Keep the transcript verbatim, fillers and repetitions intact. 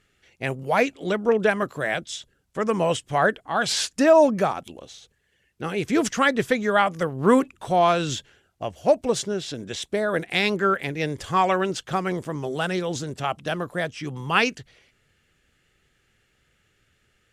And white liberal Democrats, for the most part, are still godless. Now, if you've tried to figure out the root cause of hopelessness and despair and anger and intolerance coming from millennials and top Democrats, you might